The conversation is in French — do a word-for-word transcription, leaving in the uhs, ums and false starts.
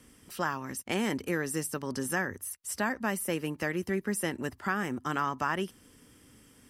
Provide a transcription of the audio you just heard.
flowers, and irresistible desserts. Start by saving thirty-three percent with Prime on all body